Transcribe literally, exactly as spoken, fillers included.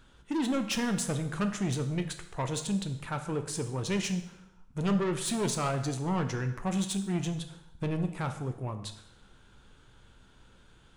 It is no chance that in countries of mixed Protestant and Catholic civilization, the number of suicides is larger in Protestant regions than in the Catholic ones.